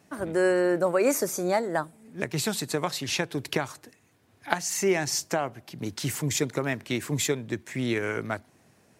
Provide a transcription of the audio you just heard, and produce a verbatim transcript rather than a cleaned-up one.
de, d'envoyer ce signal-là. La question, c'est de savoir si le château de cartes, assez instable, mais qui fonctionne quand même, qui fonctionne depuis euh, maintenant,